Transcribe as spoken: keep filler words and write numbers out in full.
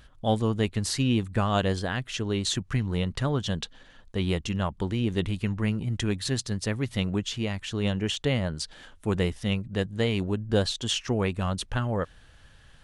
Although they conceive God as actually supremely intelligent, they yet do not believe that he can bring into existence everything which he actually understands, for they think that they would thus destroy God's power.